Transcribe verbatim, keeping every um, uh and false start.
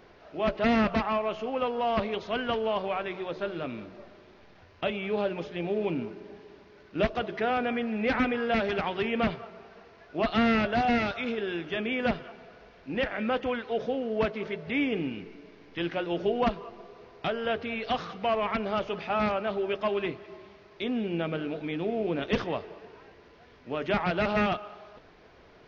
وتابع رسول الله صلى الله عليه وسلم. أيها المسلمون، لقد كان من نعم الله العظيمة وآلائه الجميلة نعمة الأخوة في الدين، تلك الأخوة التي أخبر عنها سبحانه بقوله إنما المؤمنون إخوة، وجعلها